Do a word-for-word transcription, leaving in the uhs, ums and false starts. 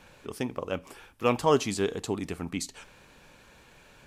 You'll think about them. But ontology is a, a totally different beast.